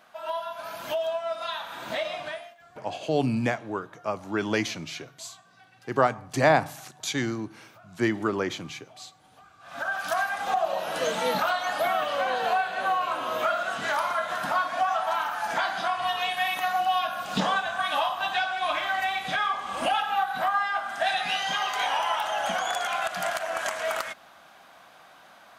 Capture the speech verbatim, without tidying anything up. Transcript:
A whole network of relationships. They brought death to the relationships.